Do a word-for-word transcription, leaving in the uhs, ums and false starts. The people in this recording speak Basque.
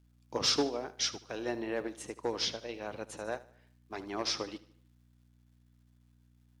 Osuga sukaldean erabiltzeko osagai garratza da, baina oso elikagaia.